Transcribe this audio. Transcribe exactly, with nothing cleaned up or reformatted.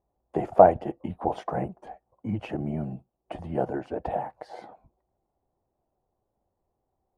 They fight at equal strength, each immune to the other's attacks.